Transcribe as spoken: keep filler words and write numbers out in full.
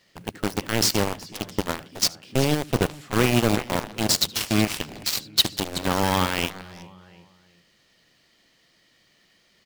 because the A C L in particular is keen for the freedom of institutions to deny